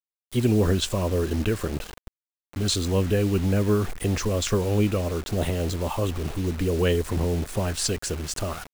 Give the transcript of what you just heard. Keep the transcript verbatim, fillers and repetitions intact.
Even were his father indifferent, Missus Loveday would never entrust her only daughter to the hands of a husband who would be away from home five-sixths of his time.